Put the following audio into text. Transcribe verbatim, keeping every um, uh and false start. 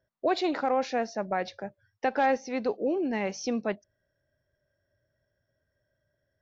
Очень хорошая собачка, такая с виду умная, симпатичная.